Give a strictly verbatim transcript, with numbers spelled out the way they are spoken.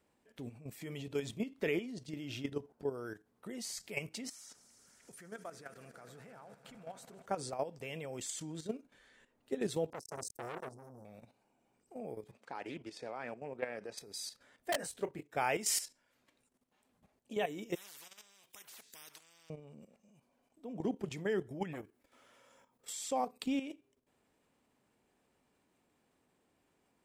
um filme de dois mil e três, dirigido por Chris Kentis. O filme é baseado num caso real que mostra o casal Daniel e Susan, que eles vão passar as férias no, no Caribe, sei lá, em algum lugar dessas férias tropicais. E aí eles vão participar de um, de um grupo de mergulho. Só que